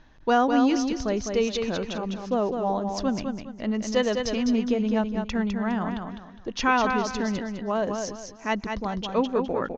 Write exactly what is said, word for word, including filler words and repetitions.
Well, we used to play stagecoach on the float while in swimming, and instead of tamely getting up and turning around, the child whose turn it was had to plunge overboard